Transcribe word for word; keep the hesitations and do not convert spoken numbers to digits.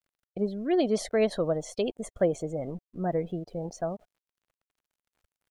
"It is really disgraceful what a state this place is in," muttered he to himself.